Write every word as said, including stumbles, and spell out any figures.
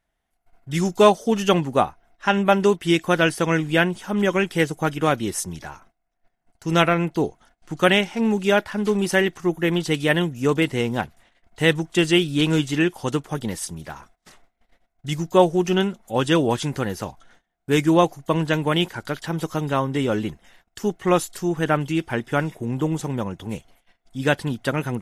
미국과 호주 정부가 한반도 비핵화 달성을 위한 협력을 계속하기로 합의했습니다. 두 나라는 또 북한의 핵무기와 탄도미사일 프로그램이 제기하는 위협에 대응한 대북제재 이행 의지를 거듭 확인했습니다. 미국과 호주는 어제 워싱턴에서 외교와 국방장관이 각각 참석한 가운데 열린 투 플러스 투 회담 뒤 발표한 공동 성명을 통해 이 같은 입장을 강조했습니다.